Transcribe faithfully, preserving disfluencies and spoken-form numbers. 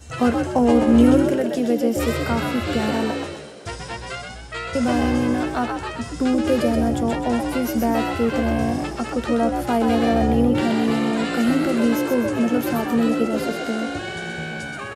और और न्यून कलर की वजह से काफ़ी प्यारा लगा। के बारे में ना आप टूर पे जाना चाहो, ऑफिस बैग देख रहे हैं, आपको थोड़ा फाइल वगैरह नहीं उठानी है, कहीं पर भी इसको मतलब साथ में लेके जा सकते हो।